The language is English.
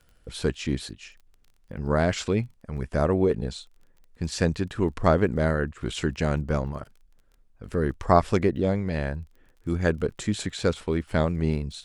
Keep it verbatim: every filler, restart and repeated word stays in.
of such usage, and rashly, and without a witness, consented to a private marriage with Sir John Belmont, a very profligate young man who had but too successfully found means